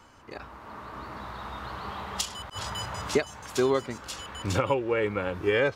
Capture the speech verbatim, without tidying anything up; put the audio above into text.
Yeah. Yep, still working. No way, man. Yes.